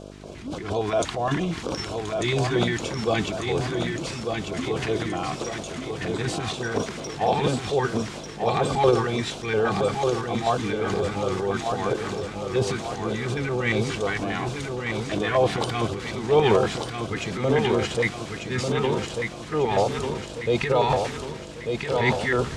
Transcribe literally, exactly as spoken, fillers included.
You hold that for me. Hold that These for are me. your two bungee cords. These are your two bungee cords. We'll take them out. And this is your all important. Well, I call it a range splitter, but a mark splitter is another word for it. This is we're using the range right now, and it also comes with two rollers. What you're going to do is take this little screw off, take it off, take your